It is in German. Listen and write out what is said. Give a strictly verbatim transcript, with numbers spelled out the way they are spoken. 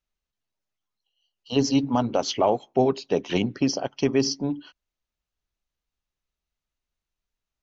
Hier sieht man das Schlauchboot der Greenpeace-Aktivisten.